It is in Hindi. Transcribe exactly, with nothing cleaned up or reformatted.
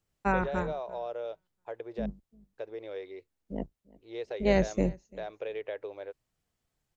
हो हाँ हाँ जाएगा और हट भी जाए, दिक्कत भी नहीं होएगी। ये सही है, टेम यस यस टेम्परेरी टैटू मेरे।